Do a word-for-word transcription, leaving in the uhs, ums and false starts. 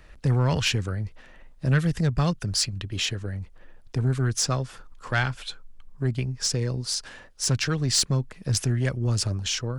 They were all shivering, and everything about them seemed to be shivering. The river itself, craft, rigging, sails, such early smoke as there yet was on the shore.